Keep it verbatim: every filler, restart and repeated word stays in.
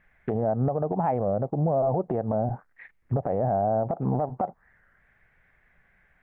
thì nó nó cũng hay mà nó cũng ờ, hút tiền mà nó phải hả vắt vắt vắt